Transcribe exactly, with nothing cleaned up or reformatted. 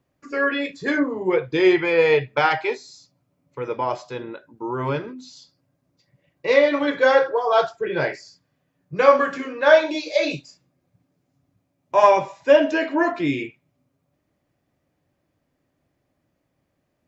thirty-two, David Backes for the Boston Bruins. And we've got, well, that's pretty nice. Number two ninety-eight, Authentic Rookie,